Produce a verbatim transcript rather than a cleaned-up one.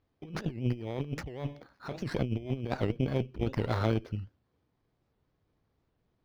Unter dem Millionentor hat sich ein Dom der alten Elbbrücke erhalten.